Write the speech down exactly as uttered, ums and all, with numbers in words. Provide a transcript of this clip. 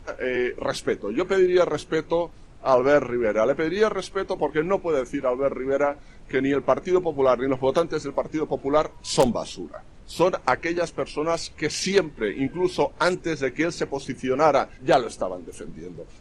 eh, respeto. Yo pediría respeto a Albert Rivera. Le pediría respeto porque no puede decir Albert Rivera que ni el Partido Popular ni los votantes del Partido Popular son basura. Son aquellas personas que siempre, incluso antes de que él se posicionara, ya lo estaban defendiendo.